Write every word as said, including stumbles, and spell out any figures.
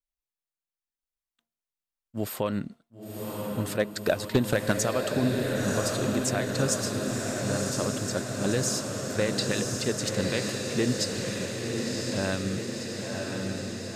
wovon und fragt, also Clint fragt dann Sabaton, was du ihm gezeigt hast. Sabaton sagt alles. Quaid teleportiert sich dann weg. Clint ähm,